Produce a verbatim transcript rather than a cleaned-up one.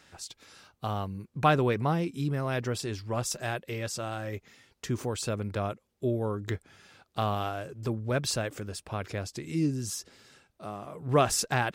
Um, by the way, my email address is russ at A S I two forty-seven dot org. Uh, the website for this podcast is uh, russ at